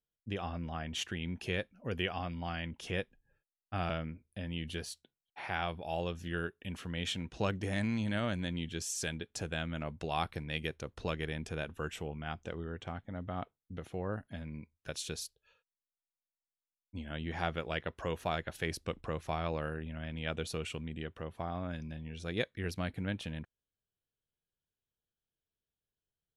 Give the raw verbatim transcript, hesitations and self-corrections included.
the online stream kit or the online kit, um, and you just have all of your information plugged in, you know, and then you just send it to them in a block and they get to plug it into that virtual map that we were talking about before. And that's just, you know, you have it like a profile, like a Facebook profile or, you know, any other social media profile. And then you're just like, yep, here's my convention info.